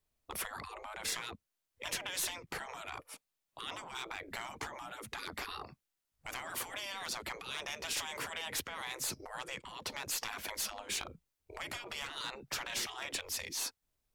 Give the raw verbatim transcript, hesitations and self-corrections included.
For automotive shop, introducing Promotive. On the web at go promotive dot com. With over forty years of combined industry and recruiting experience, we're the ultimate staffing solution. We go beyond traditional agencies.